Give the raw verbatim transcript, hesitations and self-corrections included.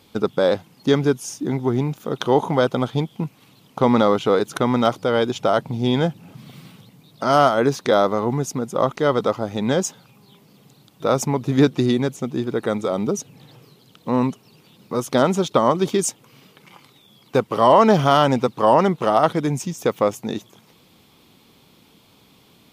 dabei. Die haben sie jetzt irgendwo hin verkrochen, weiter nach hinten, kommen aber schon. Jetzt kommen nach der Reihe die starken Hähne. Ah, alles klar. Warum ist mir jetzt auch klar? Weil da auch eine Henne ist. Das motiviert die Hähne jetzt natürlich wieder ganz anders. Und was ganz erstaunlich ist, der braune Hahn in der braunen Brache, den siehst du ja fast nicht.